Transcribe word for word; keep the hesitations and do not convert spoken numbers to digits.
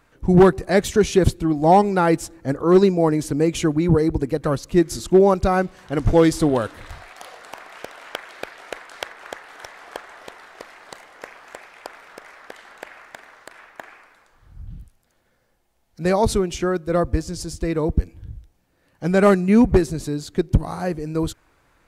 who worked extra shifts through long nights and early mornings to make sure we were able to get our kids to school on time and employees to work. And they also ensured that our businesses stayed open and that our new businesses could thrive in those.